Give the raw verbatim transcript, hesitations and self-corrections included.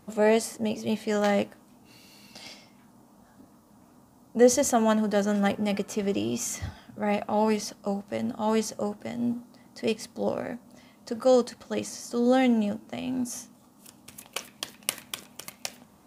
Verse makes me feel like this is someone who doesn't like negativities, right? Always open, always open to explore, to go to places, to learn new things.